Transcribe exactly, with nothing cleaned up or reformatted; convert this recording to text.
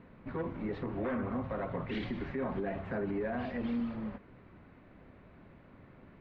Y eso es bueno, ¿no?, para cualquier institución. La estabilidad en